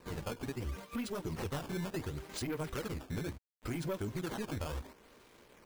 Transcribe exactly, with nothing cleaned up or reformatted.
In about the day, please welcome the Bathroom Nathan, Senior Vice President, Minute. Please welcome Peter Kirkenbauer.